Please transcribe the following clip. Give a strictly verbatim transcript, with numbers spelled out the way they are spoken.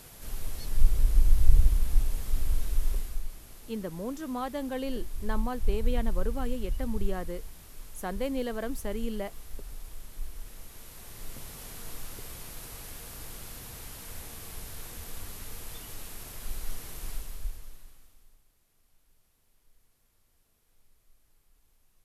இந்த மூன்று மாதங்களில் நம்மால் தேவையான வருவாயை எட்ட முடியாது. சந்தை நிலவரம் சரியில்லை.